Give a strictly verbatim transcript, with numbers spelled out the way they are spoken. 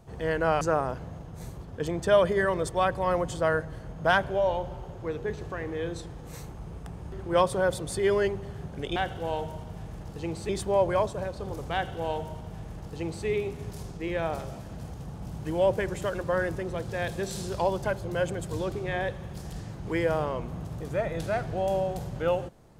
And uh, uh, as you can tell here on this black line, which is our back wall where the picture frame is, we also have some ceiling in the back wall. As you can see, east wall, we also have some on the back wall. As you can see, the, uh, the wallpaper starting to burn and things like that. This is all the types of measurements we're looking at. We, um, is that, is that wall built